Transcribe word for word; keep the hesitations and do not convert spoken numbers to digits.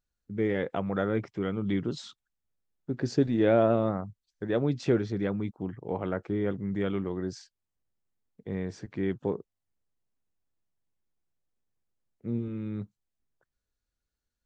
de amor a la lectura en los libros, creo que sería, sería muy chévere, sería muy cool. Ojalá que algún día lo logres. Eh, sé que po- mm,